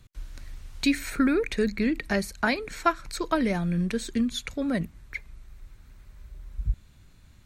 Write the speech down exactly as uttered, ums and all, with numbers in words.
Die Flöte gilt als einfach zu erlernendes Instrument.